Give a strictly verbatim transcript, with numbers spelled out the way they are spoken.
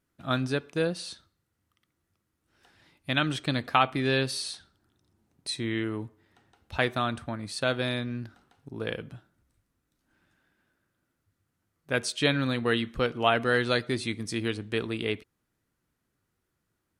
unzip this. And I'm just going to copy this to Python twenty-seven lib. That's generally where you put libraries like this. You can see here's a bit dot L Y A P I.